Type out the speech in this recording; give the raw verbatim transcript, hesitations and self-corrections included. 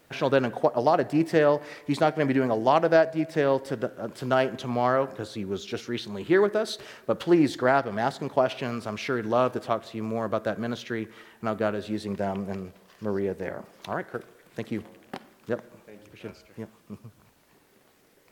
then in quite a lot of detail. He's not going to be doing a lot of that detail to, uh, tonight and tomorrow because he was just recently here with us. But please grab him, ask him questions. I'm sure he'd love to talk to you more about that ministry and how God is using them and Maria there. All right, Kurt. Thank you. Yep. Thank you, Pastor. Yep. Mm-hmm.